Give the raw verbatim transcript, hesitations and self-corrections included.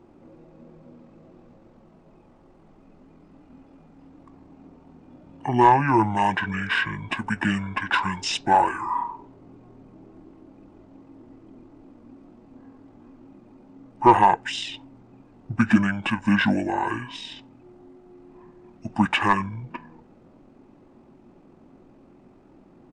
Allow your imagination to begin to transpire. Perhaps beginning to visualize or pretend